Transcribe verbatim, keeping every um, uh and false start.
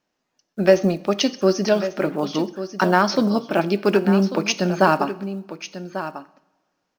Vezmi počet vozidel v provozu a násob ho pravděpodobným počtem závad.